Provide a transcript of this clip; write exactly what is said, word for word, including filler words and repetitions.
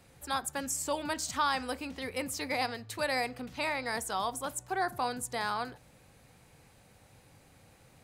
Let's not spend so much time looking through Instagram and Twitter and comparing ourselves. Let's put our phones down.